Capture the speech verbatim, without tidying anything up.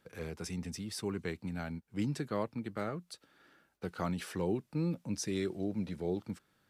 äh, das Intensivsolebecken in einen Wintergarten gebaut. Da kann ich floaten und sehe oben die Wolken.